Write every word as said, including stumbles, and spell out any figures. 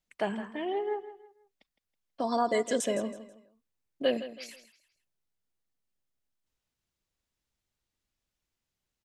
딸, 저 하나 내주세요. 네.